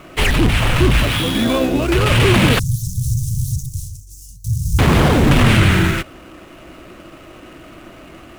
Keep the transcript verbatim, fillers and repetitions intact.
遊びは終わりだ。